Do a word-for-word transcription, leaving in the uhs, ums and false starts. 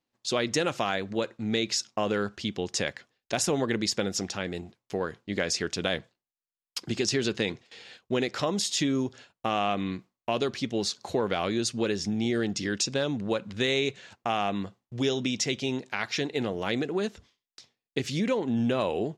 So identify what makes other people tick. That's the one we're going to be spending some time in for you guys here today. Because here's the thing. When it comes to um, other people's core values, what is near and dear to them, what they um, will be taking action in alignment with, if you don't know